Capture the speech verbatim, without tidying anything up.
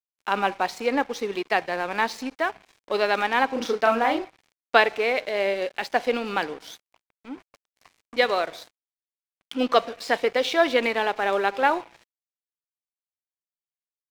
amb el pacient la possibilitat de demanar cita o de demanar la consulta online perquè està fent un mal ús. Llavors, un cop s'ha fet això, genera la paraula clau